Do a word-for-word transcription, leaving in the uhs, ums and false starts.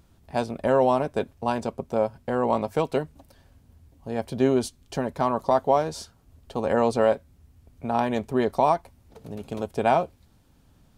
has an arrow on it that lines up with the arrow on the filter. All you have to do is turn it counterclockwise till the arrows are at nine and three o'clock, and then you can lift it out.